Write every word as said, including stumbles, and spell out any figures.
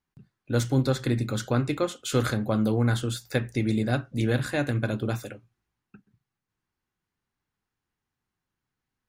Los puntos críticos cuánticos surgen cuando una susceptibilidad diverge a temperatura cero.